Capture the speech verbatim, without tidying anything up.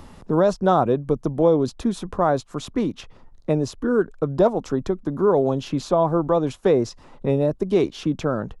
The rest nodded, but the boy was too surprised for speech, and the spirit of deviltry took the girl when she saw her brother's face, and at the gate she turned.